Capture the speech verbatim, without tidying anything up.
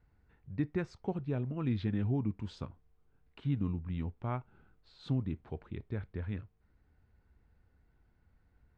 déteste cordialement les généraux de Toussaint, qui, ne l'oublions pas, sont des propriétaires terriens.